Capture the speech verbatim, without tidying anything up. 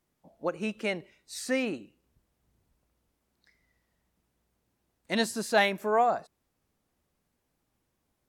what He can see. And it's the same for us.